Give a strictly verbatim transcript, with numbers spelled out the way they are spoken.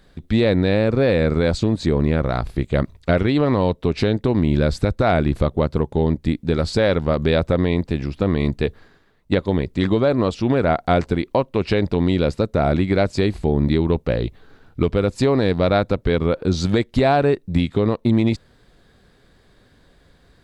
Il P N R R, assunzioni a raffica. Arrivano ottocentomila statali, fa quattro conti della serva, beatamente, giustamente, Iacometti. Il governo assumerà altri ottocentomila statali grazie ai fondi europei. L'operazione è varata per svecchiare, dicono i ministri.